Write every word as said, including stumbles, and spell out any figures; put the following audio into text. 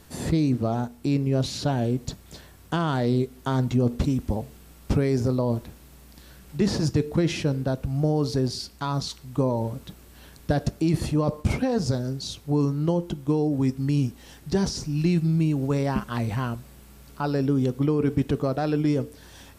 favor in your sight, I and your people. Praise the Lord. This is the question that Moses asked God, that if your presence will not go with me, just leave me where I am. Hallelujah. Glory be to God. Hallelujah.